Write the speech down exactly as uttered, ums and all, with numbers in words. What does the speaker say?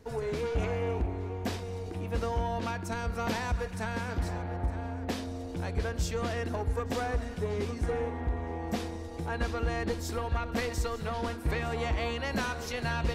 Even though all my times are happy times, I get unsure and hope for brighter days. I never let it slow my pace, so knowing failure ain't an option. I've been